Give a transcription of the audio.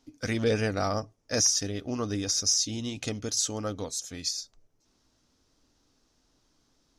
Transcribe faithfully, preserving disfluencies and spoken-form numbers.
Rivelerà essere uno degli assassini che impersona Ghostface.